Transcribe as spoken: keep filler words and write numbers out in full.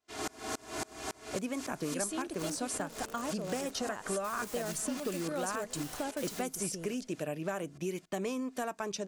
È diventato in gran parte una sorta di becera cloaca di titoli urlati e pezzi scritti per arrivare direttamente alla pancia